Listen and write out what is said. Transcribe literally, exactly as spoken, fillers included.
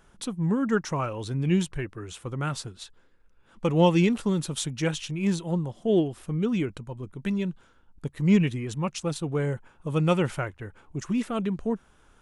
of murder trials in the newspapers for the masses. But while the influence of suggestion is, on the whole, familiar to public opinion, the community is much less aware of another factor which we found important.